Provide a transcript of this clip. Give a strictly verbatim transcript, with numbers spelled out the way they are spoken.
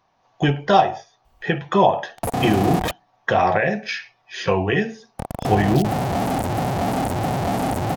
Gwibdaith, pibgod, uwd, garej, llywydd, hwyw.